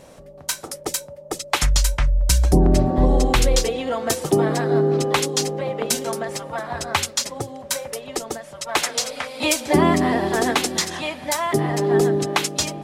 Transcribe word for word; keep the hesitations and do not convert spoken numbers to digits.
Ooh, baby, you don't mess around. Ooh, baby, you don't mess around. Ooh, baby, you don't mess around. Get down, get down.